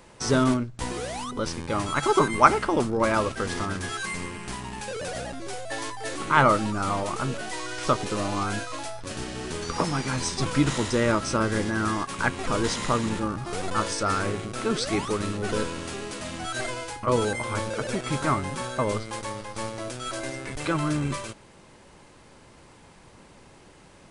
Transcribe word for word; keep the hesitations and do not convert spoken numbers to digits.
Zone. Let's get going. I called it. Why did I call it Royale the first time? I don't know. I'm stuck with the wrong line. Oh my god, it's such a beautiful day outside right now. I probably this is probably gonna go outside, go skateboarding a little bit. Oh, oh I, I think keep going. Oh, let's keep going.